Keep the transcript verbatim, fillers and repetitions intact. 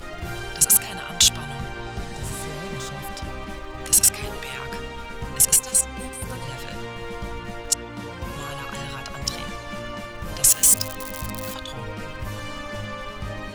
Das ist keine Anspannung. Das ist Leidenschaft. Das ist kein Berg. Es ist das nächste Level. Normaler Allradantrieb. Das ist Quattro.